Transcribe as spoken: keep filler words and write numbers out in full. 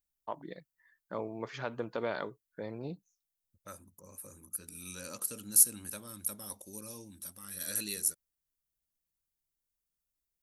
صعب يعني، او مفيش حد متابع قوي، فاهمني؟ فاهمك اه فاهمك ال- اكتر الناس اللي متابعه متابعه كوره ومتابعه يا اهلي يا زمالك.